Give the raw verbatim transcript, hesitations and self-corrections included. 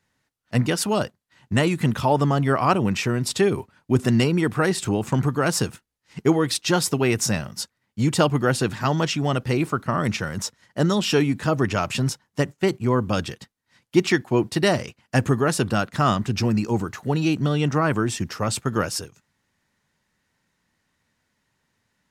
And guess what? Now you can call them on your auto insurance too with the Name Your Price tool from Progressive. It works just the way it sounds. You tell Progressive how much you want to pay for car insurance, and they'll show you coverage options that fit your budget. Get your quote today at Progressive dot com to join the over twenty-eight million drivers who trust Progressive.